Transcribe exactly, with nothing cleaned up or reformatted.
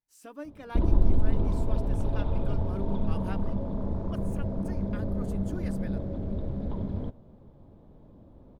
सबैका लागि किफायती स्वास्थ्य सेवा विकल्पहरूको अभावले म साँच्चै आक्रोशित छु यस बेला।